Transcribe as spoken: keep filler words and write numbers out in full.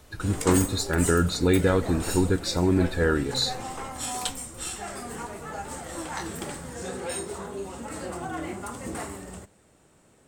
to conform to standards laid out in Codex Alimentarius.